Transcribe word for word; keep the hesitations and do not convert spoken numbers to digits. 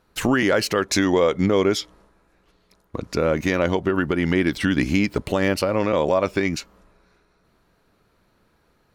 three, I start to uh, notice. But uh, again, I hope everybody made it through the heat, the plants. I don't know, a lot of things.